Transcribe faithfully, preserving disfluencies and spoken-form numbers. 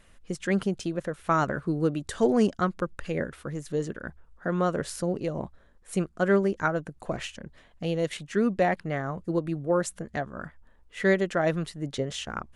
his drinking tea with her father, who would be totally unprepared for his visitor. Her mother, so ill, seemed utterly out of the question, and yet if she drew back now, it would be worse than ever. Sure to drive him to the gin shop.